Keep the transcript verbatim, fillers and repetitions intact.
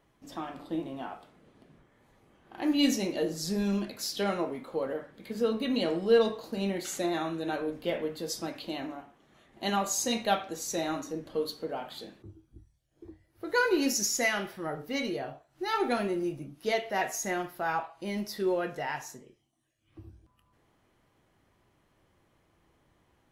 time cleaning up. I'm using a Zoom external recorder because it'll give me a little cleaner sound than I would get with just my camera, and I'll sync up the sounds in post-production. We're going to use the sound from our video. Now we're going to need to get that sound file into Audacity.